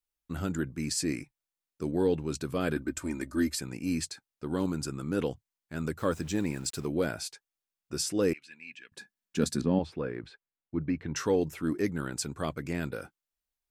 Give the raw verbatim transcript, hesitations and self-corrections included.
one hundred B C, the world was divided between the Greeks in the east, the Romans in the middle, and the Carthaginians to the west. The slaves in Egypt, just as all slaves, would be controlled through ignorance and propaganda.